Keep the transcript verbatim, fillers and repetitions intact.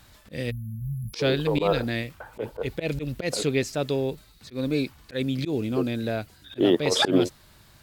Eh, cioè il Milan è, e perde un pezzo che è stato secondo me tra i migliori, no? Nel, nella sì, pessima